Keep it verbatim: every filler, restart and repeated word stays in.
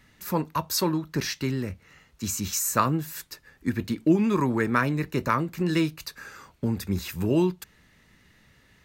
von absoluter Stille, die sich sanft über die Unruhe meiner Gedanken legt und mich wohl